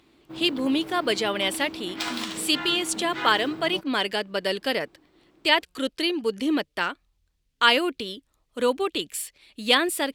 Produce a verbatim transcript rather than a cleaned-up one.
ही भूमिका बजावण्यासाठी C P एसच्या पारंपरिक मार्गात बदल करत त्यात कृत्रिम बुद्धिमत्ता, आय ओ टी, रोबोटिक्स यांसारख्या